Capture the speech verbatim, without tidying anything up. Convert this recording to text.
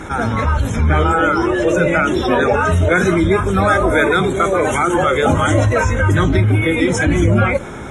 Está lá aposentado, entendeu? O gás de milico não é governando, está aprovado uma vez mais, e não tem competência nenhuma.